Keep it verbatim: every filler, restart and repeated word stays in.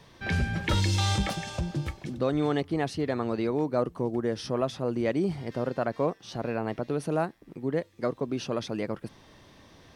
Doinu honekin hasiera emango diogu gaurko gure solasaldiari eta horretarako sarreran aipatu bezala gure gaurko bi solasaldiak aurkeztu.